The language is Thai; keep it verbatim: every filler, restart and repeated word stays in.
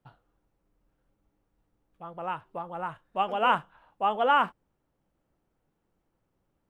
วางปะล่ะวางปะล่ะวางปะล่ะวางปะล่ะ